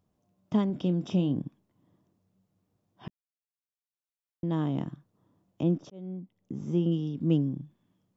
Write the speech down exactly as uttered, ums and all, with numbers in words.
Tan Kim Ching, Nair, and Chen Zhiming.